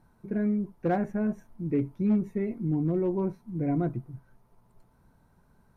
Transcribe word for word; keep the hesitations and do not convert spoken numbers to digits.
Entran trazas de quince monólogos dramáticos.